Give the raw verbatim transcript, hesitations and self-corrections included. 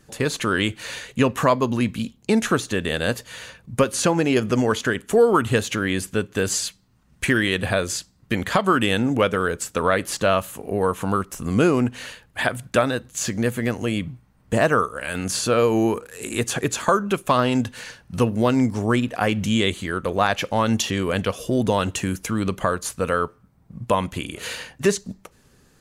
history, you'll probably be interested in it. But so many of the more straightforward histories that this period has been covered in, whether it's The Right Stuff or From Earth to the Moon, have done it significantly better. And so it's it's hard to find the one great idea here to latch onto and to hold on to through the parts that are bumpy. This